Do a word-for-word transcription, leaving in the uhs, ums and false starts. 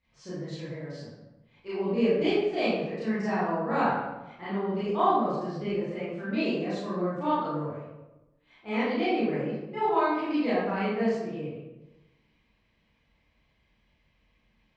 said Mister Harrison. "It will be a big thing if it turns out all right, and it will be almost as big a thing for me as for Lord Fauntleroy. And at any rate, no harm can be done by investigating."